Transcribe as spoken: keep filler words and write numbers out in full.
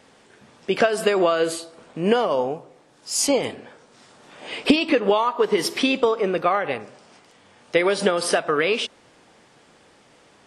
because there was no sin. He could walk with his people in the garden. There was no separation.